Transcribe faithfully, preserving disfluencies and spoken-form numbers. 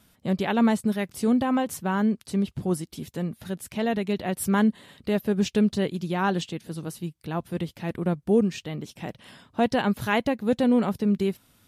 Ja, und die allermeisten Reaktionen damals waren ziemlich positiv, denn Fritz Keller, der gilt als Mann, der für bestimmte Ideale steht, für sowas wie Glaubwürdigkeit oder Bodenständigkeit. Heute am Freitag wird er nun auf dem D